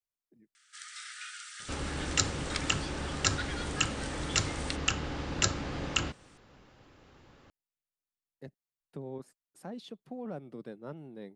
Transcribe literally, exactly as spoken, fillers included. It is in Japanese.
えっと、最初ポーランドで何年